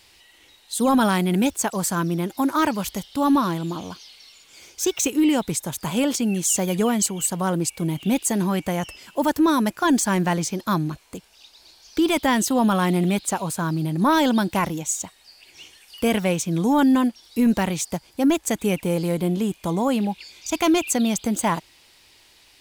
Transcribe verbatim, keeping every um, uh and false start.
Suomalainen metsäosaaminen on arvostettua maailmalla. Siksi yliopistosta Helsingissä ja Joensuussa valmistuneet metsänhoitajat ovat maamme kansainvälisin ammatti. Pidetään suomalainen metsäosaaminen maailman kärjessä. Terveisin Luonnon, ympäristö- ja metsätieteilijöiden liitto Loimu sekä Metsämiesten säätiö.